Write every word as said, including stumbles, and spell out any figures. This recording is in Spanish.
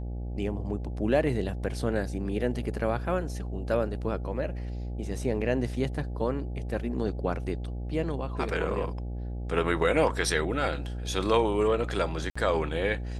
digamos, muy populares de las personas inmigrantes que trabajaban, se juntaban después a comer y se hacían grandes fiestas con este ritmo de cuarteto, piano, bajo ah, y pero, acordeón. Pero muy bueno que se unan. Eso es lo bueno, que la música une